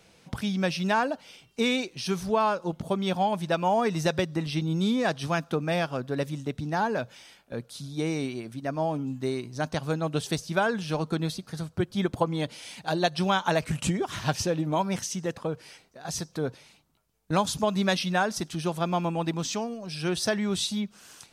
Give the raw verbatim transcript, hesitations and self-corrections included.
prix Imaginal. Et je vois au premier rang, évidemment, Elisabeth Del Genini, adjointe au maire de la ville d'Épinal, euh, qui est évidemment une des intervenants de ce festival. Je reconnais aussi Christophe Petit, le premier, l'adjoint à la culture. Absolument. Merci d'être à cet lancement d'Imaginal. C'est toujours vraiment un moment d'émotion. Je salue aussi